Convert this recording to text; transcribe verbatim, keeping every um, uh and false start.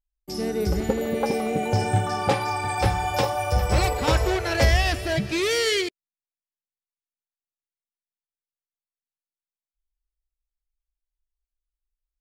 खाटू नरेश की